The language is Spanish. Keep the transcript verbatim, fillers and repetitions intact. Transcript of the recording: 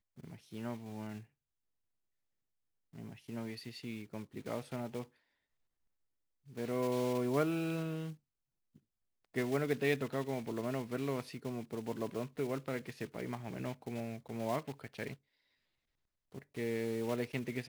Me imagino, pues, weón. Me imagino que sí, sí, complicados son a todos. Pero igual, qué bueno que te haya tocado como por lo menos verlo así como, pero por lo pronto igual para que sepáis más o menos cómo, cómo va, pues, ¿cachai? Porque igual hay gente que